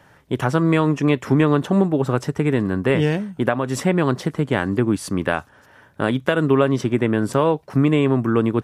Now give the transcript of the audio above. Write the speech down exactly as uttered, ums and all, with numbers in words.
이 다섯 명 중에 두 명은 청문 보고서가 채택이 됐는데 예. 이 나머지 세 명은 채택이 안 되고 있습니다. 아, 잇따른 논란이 제기되면서 국민의힘은 물론이고